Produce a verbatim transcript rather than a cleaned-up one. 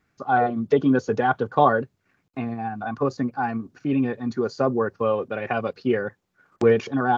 I'm taking this adaptive card and I'm posting, I'm feeding it into a sub workflow that I have up here, which interacts